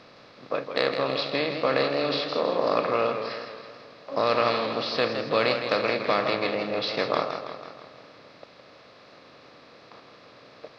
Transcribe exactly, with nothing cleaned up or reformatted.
टैबम्स भी पढ़ेंगे उसको और और हम उससे बड़ी तगड़ी पार्टी भी लेंगे उसके बाद।